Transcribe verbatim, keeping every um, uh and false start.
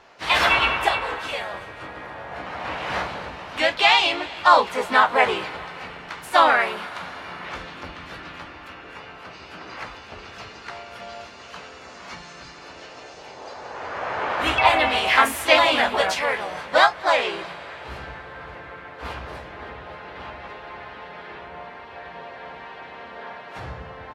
Enemy double kill. Good game. Ult is not ready. Sorry. The enemy has slain the turtle. Well played.